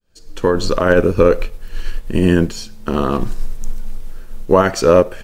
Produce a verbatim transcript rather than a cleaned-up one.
towards the eye of the hook and um, wax up